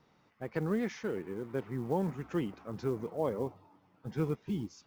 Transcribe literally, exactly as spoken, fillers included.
I can reassure you that we won't retreat until the oil, until the peace